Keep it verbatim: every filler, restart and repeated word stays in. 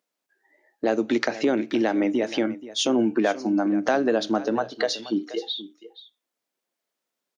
La duplicación y la mediación son un pilar fundamental de las matemáticas egipcias.